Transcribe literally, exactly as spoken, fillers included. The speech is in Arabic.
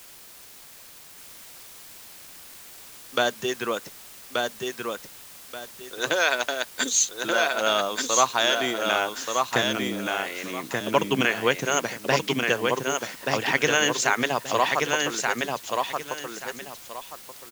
بقى قد ايه دلوقتي؟ بقى قد ايه دلوقتي؟ بقى قد ايه دلوقتي؟ لا انا بصراحه يعني انا بصراحه يعني يعني كان برضه من الهوايات اللي انا بحبها برضه من الهوايات اللي انا بحبها او الحاجه اللي انا نفسي اعملها بصراحه الحاجه اللي انا نفسي اعملها بصراحه الفتره اللي فاتت